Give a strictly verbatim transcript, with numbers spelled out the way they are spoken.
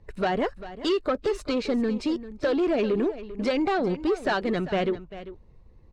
ద్వారా ఈ కొత్త స్టేషన్ నుంచి తొలి రైలును జెండా ఊపి సాగనంపారు.